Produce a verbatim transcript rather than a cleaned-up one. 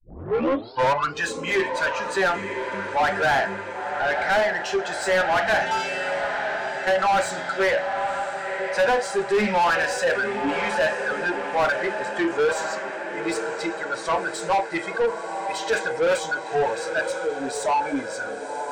Right, and just mute it, so it should sound like that. Okay, and it should just sound like that. Okay, nice and clear. So that's the D minor seven. We use that a little, quite a bit. There's two verses in this particular song. It's not difficult. It's just a verse and a chorus. So that's all this song is. Um,